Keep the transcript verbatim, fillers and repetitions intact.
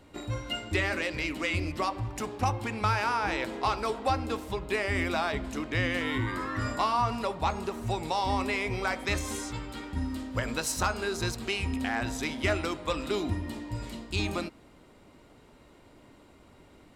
Dare any raindrop to plop in my eye on a wonderful day like today, on a wonderful morning like this, when the sun is as big as a yellow balloon. Even